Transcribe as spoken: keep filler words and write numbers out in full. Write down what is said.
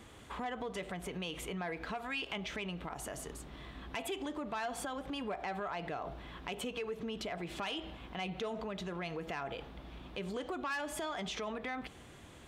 incredible difference it makes in my recovery and training processes. I take Liquid BioCell with me wherever I go. I take it with me to every fight, and I don't go into the ring without it. If Liquid BioCell and Stromaderm